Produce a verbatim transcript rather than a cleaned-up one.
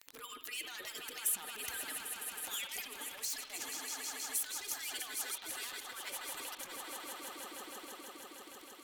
Broadway നാടകത്തിന്റെ സംവിധാനം വളരെ മോശമാണ്. സംവിധായകൻ